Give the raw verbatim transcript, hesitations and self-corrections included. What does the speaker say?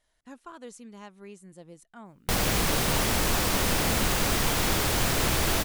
Her father seemed to have reasons of his own.